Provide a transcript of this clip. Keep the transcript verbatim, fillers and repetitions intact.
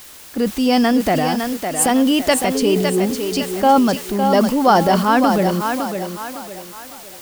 ಕೃತಿಯ ನಂತರ ಸಂಗೀತ ಕಚೇರಿಯು ಚಿಕ್ಕ ಮತ್ತು ಲಘುವಾದ ಹಾಡುಗಳು